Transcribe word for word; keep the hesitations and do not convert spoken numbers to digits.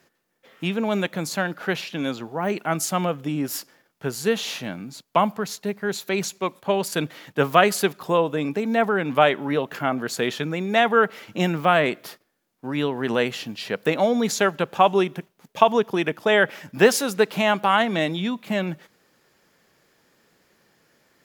Even when the concerned Christian is right on some of these positions, bumper stickers, Facebook posts, and divisive clothing, they never invite real conversation. They never invite real relationship. They only serve to publicly, to publicly declare, this is the camp I'm in. You can